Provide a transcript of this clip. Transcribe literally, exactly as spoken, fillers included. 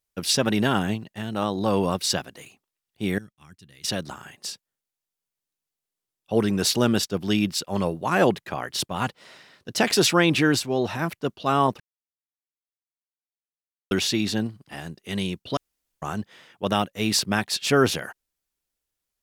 of seventy-nine and a low of seventy. Here are today's headlines. Holding the slimmest of leads on a wild card spot, the Texas Rangers will have to plow through their season and any play run without ace Max Scherzer.